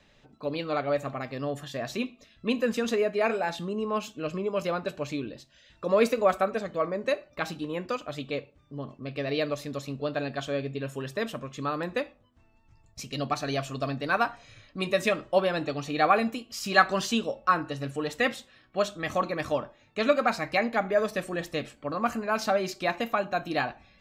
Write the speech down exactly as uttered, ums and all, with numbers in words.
comiendo la cabeza para que no sea así. Mi intención sería tirar las mínimos, los mínimos diamantes posibles. Como veis tengo bastantes actualmente, casi quinientos, así que, bueno, me quedarían doscientos cincuenta en el caso de que tire el full steps aproximadamente. Así que no pasaría absolutamente nada. Mi intención, obviamente, conseguir a Valenti. Si la consigo antes del full steps, pues mejor que mejor. ¿Qué es lo que pasa? Que han cambiado este full steps. Por norma general sabéis que hace falta tirar